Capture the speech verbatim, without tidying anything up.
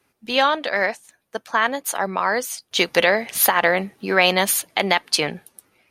Beyond Earth, the planets are Mars, Jupiter, Saturn, Uranus, and Neptune.